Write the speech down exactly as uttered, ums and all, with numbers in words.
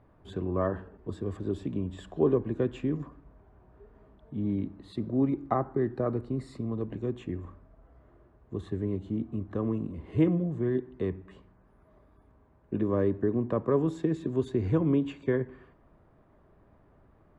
celular, você vai fazer o seguinte: escolha o aplicativo e segure apertado aqui em cima do aplicativo. Você vem aqui então em remover app. Ele vai perguntar para você se você realmente quer